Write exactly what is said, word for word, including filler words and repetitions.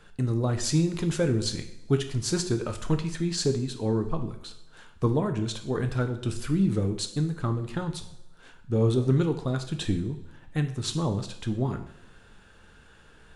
In the Lycian Confederacy, which consisted of twenty-three cities or republics, the largest were entitled to three votes in the Common Council, those of the middle class to two, and the smallest to one.